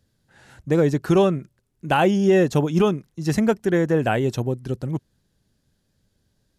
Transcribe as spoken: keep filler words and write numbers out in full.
내가 이제 그런 나이에 접어 이런 이제 생각들에 대해 나이에 접어들었다는 걸